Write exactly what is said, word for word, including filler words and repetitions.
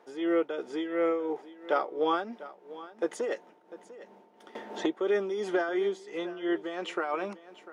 zero dot zero dot one. That's it. That's it. So you put in these values in your advanced routing.